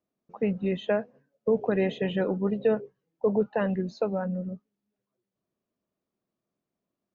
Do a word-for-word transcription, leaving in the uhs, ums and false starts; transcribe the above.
kwigisha ukoresheje uburyo bwo gutanga ibisobanuro